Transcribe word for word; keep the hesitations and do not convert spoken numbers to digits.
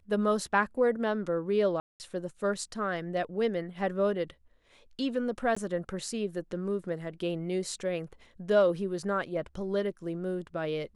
The most backward member realized for the first time that women had voted. Even the president perceived that the movement had gained new strength, though he was not yet politically moved by it.